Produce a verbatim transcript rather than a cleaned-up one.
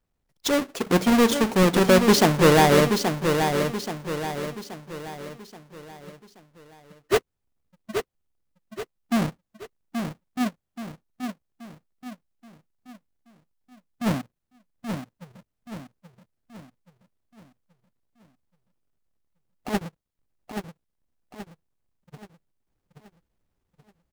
就我听着出国就都不想回来了，不想回来了，不想回来了，不想回来了，不想回来了，不想回来了。嗯嗯嗯嗯嗯嗯嗯嗯嗯嗯嗯嗯